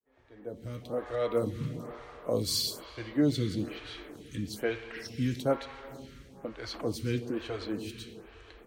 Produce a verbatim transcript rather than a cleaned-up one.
den der Pater gerade aus religiöser Sicht ins Feld gespielt hat und es aus weltlicher Sicht